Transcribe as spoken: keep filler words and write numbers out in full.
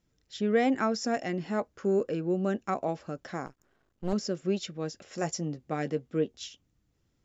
She ran outside and helped pull a woman out of her car, most of which was flattened by the bridge.